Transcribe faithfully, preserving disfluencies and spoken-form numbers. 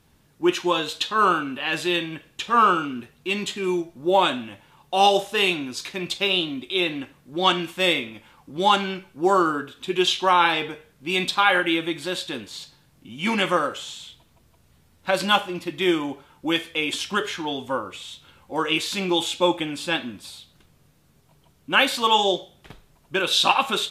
which was turned, as in turned, into one. All things contained in one thing. One word to describe the entirety of existence. Universe. Has nothing to do with a scriptural verse or a single spoken sentence. Nice little bit of sophistry